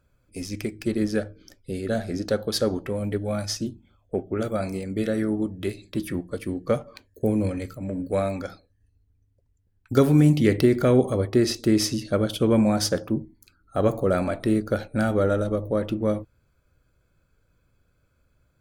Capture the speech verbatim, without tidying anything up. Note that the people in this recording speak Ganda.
ezikekkereza era ezitakosa butonde bwansi okulaba ng'embeera y'obudde tekyukakyuka kwonooneka mu ggwanga. Gavumenti yateekawo abateesiteesi abasoba mu asatu abakola amateeka n'abalala bakwatibwa